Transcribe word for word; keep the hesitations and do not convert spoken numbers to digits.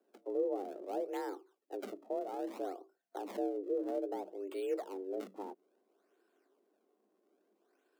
Blue Wire right now and support our show by saying you heard about Indeed on this podcast.